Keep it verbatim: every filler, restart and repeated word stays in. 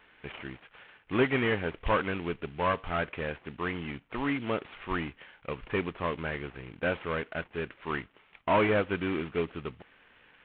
Ministries. Ligonier has partnered with the Bar Podcast to bring you three months free of Table Talk Magazine. That's right, I said free. All you have to do is go to the